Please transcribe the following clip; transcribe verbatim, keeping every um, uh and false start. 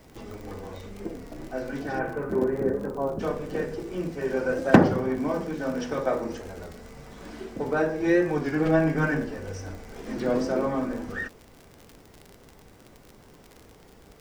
از روی که حتی دوره اتحاد چاپ میکرد که این تعداد از بچه‌های ما توی دانشگاه قبول شدن. خب بعد دیگه مدیره به من نگاه نمیکرد اصلا. جواب سلام هم نمیداد.